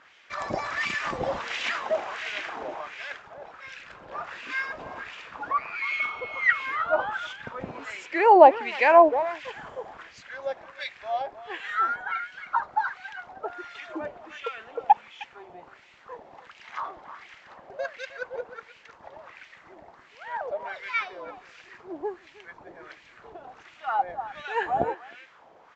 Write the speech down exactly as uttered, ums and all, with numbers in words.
Squeal like we go. Squeal like a big boy. She's waiting to show you, look at you screaming. I'm